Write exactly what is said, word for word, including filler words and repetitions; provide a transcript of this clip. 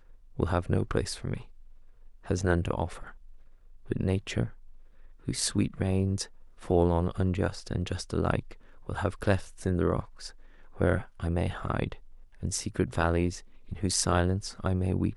will have no place for me, has none to offer. But nature, whose sweet rains fall on unjust and just alike, will have clefts in the rocks where I may hide, and secret valleys in whose silence I may weep.